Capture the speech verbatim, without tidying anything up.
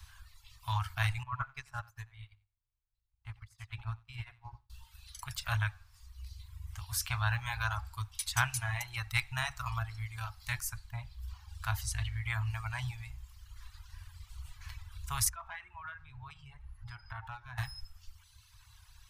और firing order के हिसाब से भी डेबिट सेटिंग होती है वो कुछ अलग। तो उसके बारे में अगर आपको जानना है या देखना है तो हमारी वीडियो आप देख सकते हैं, काफ़ी सारी वीडियो हमने बनाई हुई है। तो इसका फायरिंग ऑर्डर भी वही है जो टाटा का है।